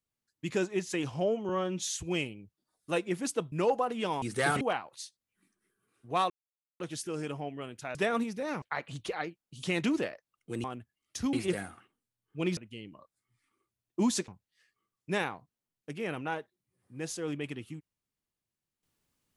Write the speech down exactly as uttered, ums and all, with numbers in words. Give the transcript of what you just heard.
because it's a home run swing. Like if it's the nobody on, he's down, two outs. Wilder can still hit a home run and tie down. He's down. I, he I, he can't do that when he, on two. He's if, down when he's the game up. Usyk. Now, again, I'm not necessarily making a huge